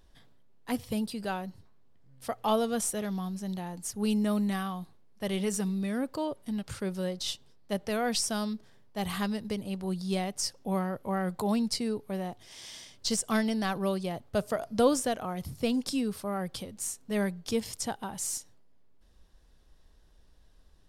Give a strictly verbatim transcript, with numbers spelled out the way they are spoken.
I thank you, God, for all of us that are moms and dads. We know now that it is a miracle and a privilege that there are some that haven't been able yet or, or are going to, or that just aren't in that role yet. But for those that are, thank you for our kids. They're a gift to us.